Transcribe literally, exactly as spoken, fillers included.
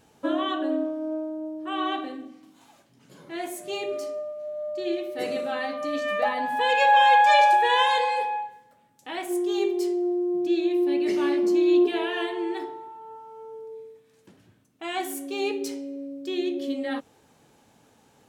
Haben, haben. Es gibt, die vergewaltigt werden, vergewaltigt werden. Es gibt, die vergewaltigen. Es gibt, die Kinder